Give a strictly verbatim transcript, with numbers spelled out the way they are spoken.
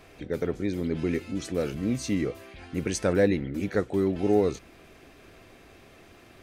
которые призваны были усложнить ее, не представляли никакой угрозы.